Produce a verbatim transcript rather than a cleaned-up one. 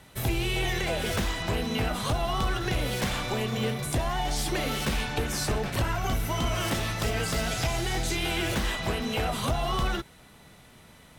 Feel it when you hold me, when you touch me, it's so powerful. There's an energy when you hold me.